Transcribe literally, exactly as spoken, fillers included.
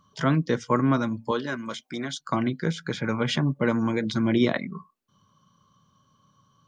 Tronc té forma d'ampolla amb espines còniques que serveixen per emmagatzemar aigua.